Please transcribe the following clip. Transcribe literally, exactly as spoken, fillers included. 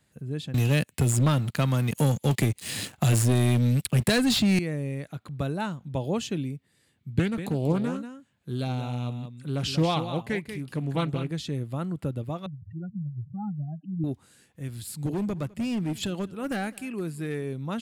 זה שאני אראה את הזמן, כמה אני, או, אוקיי. אז אה, הייתה איזושהי אה, הקבלה בראש שלי, בין, בין הקורונה, הקורונה ל... לשואה, לשואה, אוקיי? אוקיי כי, כי כמובן ברגע שהבנו את הדבר, בתחילת המגפה, זה היה כאילו סגורים בבתים, ואי אפשר לראות, לא יודע, היה כאילו איזה משהו,